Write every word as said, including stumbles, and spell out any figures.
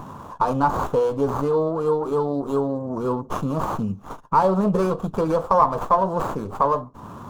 Aí nas férias eu, eu, eu, eu, eu tinha assim. Ah, eu lembrei o que, que eu ia falar, mas fala você, fala